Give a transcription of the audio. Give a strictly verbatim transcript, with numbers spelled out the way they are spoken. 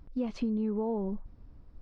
Yet he knew all.